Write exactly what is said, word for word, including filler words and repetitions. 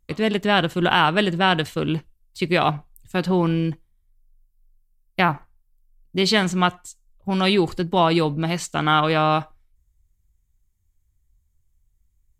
är väldigt värdefull och är väldigt värdefull, tycker jag. För att hon, ja, det känns som att hon har gjort ett bra jobb med hästarna och jag